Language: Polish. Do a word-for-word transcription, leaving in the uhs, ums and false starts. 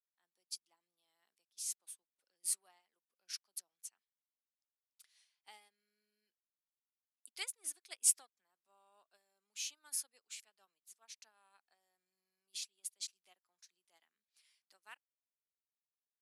być dla mnie w jakiś sposób złe lub szkodzące. I to jest niezwykle istotne, bo musimy sobie uświadomić, zwłaszcza jeśli jesteś liderką czy liderem, to warto